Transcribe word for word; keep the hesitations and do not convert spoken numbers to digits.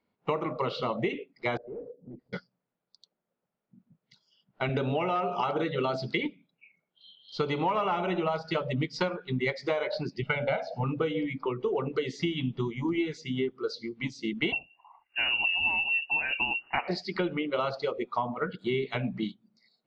total pressure of the gaseous mixture. And the molar average velocity. So the molar average velocity of the mixture in the x direction is defined as one by u equal to one by c into U A C A plus U B C B. Statistical mean velocity of the component A and B.